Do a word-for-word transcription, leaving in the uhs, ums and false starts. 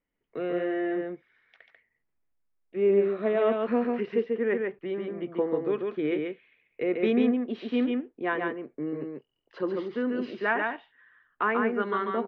Ee, bir hayata teşekkür ettiğim bir konudur ki e, benim işim yani, yani çalıştığım işler aynı zamanda